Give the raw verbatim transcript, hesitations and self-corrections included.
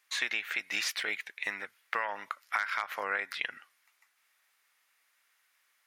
Chirifi district in the Brong Ahafo region.